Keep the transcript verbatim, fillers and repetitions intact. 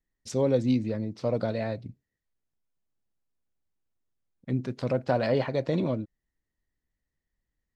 بس هو لذيذ يعني، يتفرج عليه عادي. انت اتفرجت على اي حاجة تاني ولا؟